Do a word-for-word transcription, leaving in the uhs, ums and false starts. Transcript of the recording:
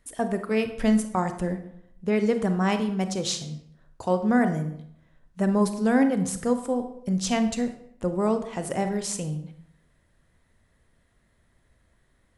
Of the great Prince Arthur, there lived a mighty magician called Merlin, the most learned and skillful enchanter the world has ever seen.